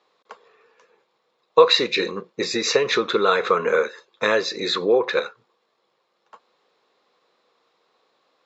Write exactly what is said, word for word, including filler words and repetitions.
Oxygen is essential to life on Earth, as is water.